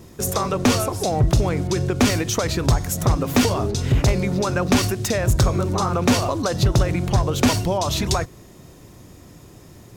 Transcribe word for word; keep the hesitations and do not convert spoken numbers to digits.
It's time to bust. I'm on point with the penetration like it's time to fuck. Anyone that wants to test, come and line them up. I'll let your lady polish my ball. She like